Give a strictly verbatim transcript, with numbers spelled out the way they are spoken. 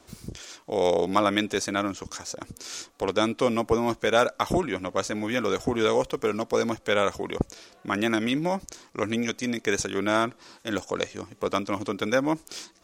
o malamente cenaron en sus casas. Por lo tanto, no podemos esperar a julio. Nos parece muy bien lo de julio y de agosto, pero no podemos esperar a julio. Mañana mismo los niños tienen que desayunar en los colegios. Y por lo tanto, nosotros entendemos